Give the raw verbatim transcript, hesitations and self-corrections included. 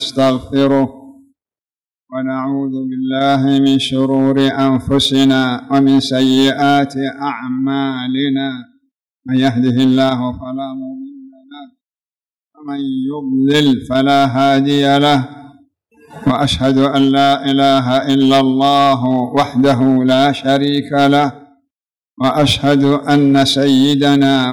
نستغفره ونعوذ بالله من شرور أنفسنا ومن سيئات أعمالنا من يهده الله فلا مضل له ومن يضلل فلا هادي له وأشهد أن لا إله إلا الله وحده لا شريك له وأشهد أن سيدنا